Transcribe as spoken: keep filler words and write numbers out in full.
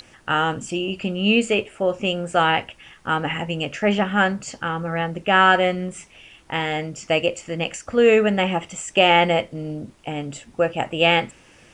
Um, so you can use it for things like um, having a treasure hunt um, around the gardens, and they get to the next clue and they have to scan it and, and work out the answer.